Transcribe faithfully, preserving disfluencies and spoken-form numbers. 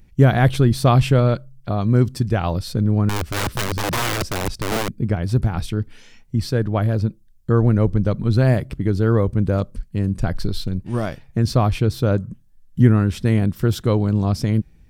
Yeah, actually, Sasha uh, moved to Dallas, and one of the friends in Dallas asked him, the guy's a pastor, he said, why hasn't Erwin opened up Mosaic? Because they're opened up in Texas. And right. And Sasha said, you don't understand, Frisco and Los Angeles